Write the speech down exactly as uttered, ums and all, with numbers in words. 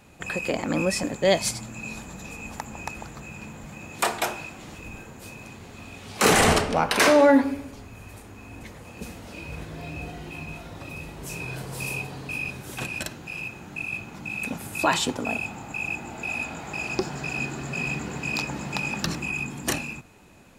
cook it. I mean, listen to this. Lock the door. I'll flash you the light.